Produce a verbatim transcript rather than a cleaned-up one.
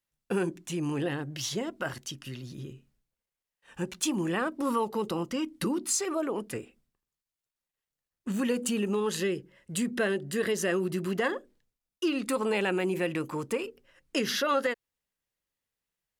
Un petit moulin bien particulier. Un petit moulin pouvant contenter toutes ses volontés. Voulait-il manger du pain, du raisin ou du boudin? Il tournait la manivelle de côté et chantait.